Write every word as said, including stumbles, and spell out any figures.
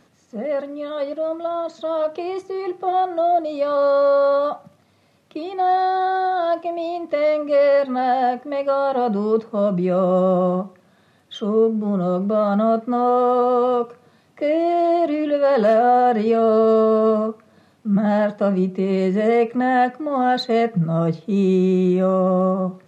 Serniairom lasra kesul pannonia, kinek mint tengernek megaradott habja, sok bunak bánatnak körülve leárja, mert a vitézeknek ma esett nagy híja.